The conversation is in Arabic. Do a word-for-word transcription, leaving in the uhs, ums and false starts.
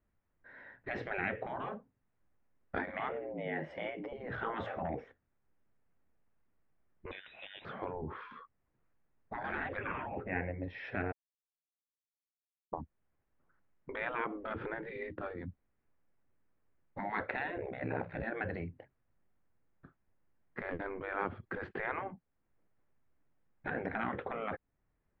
اسم لعيب كورة من يا سيدي خمس حروف. حروف. هو لعيب معروف يعني مش. بيلعب في نادي ايه طيب؟ هو كان بيلعب في ريال مدريد. كان بيلعب في كريستيانو. لا انت كده قلت كل